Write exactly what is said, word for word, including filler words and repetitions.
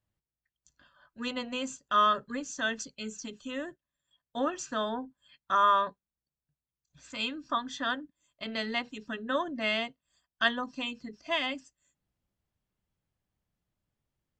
Within this uh, research institute, also uh, same function, and then let people know that allocate the text